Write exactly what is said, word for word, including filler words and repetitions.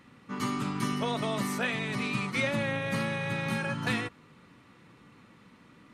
Todo se divierte.